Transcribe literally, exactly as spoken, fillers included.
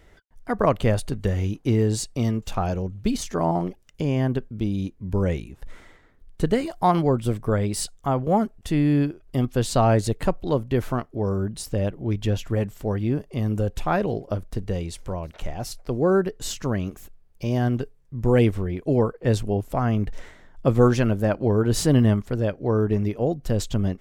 Our broadcast today is entitled, Be Strong and Be Brave. Today on Words of Grace, I want to emphasize a couple of different words that we just read for you in the title of today's broadcast, the word strength and bravery, or as we'll find a version of that word, a synonym for that word in the Old Testament,